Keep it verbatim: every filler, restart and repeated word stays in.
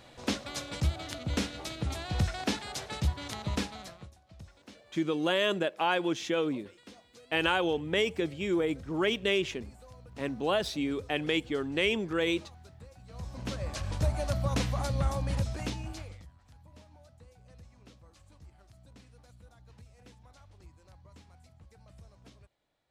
To the land that I will show you, and I will make of you a great nation, and bless you, and make your name great.